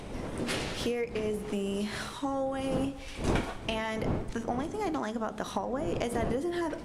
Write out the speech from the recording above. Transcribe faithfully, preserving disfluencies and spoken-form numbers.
Here is the hallway, and the only thing I don't like about the hallway is that it doesn't have